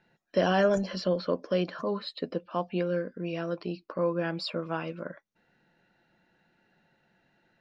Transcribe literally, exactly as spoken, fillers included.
The island has also played host to the popular reality program Survivor.